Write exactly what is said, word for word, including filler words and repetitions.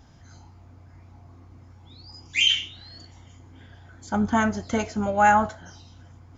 Sometimes it takes them a while to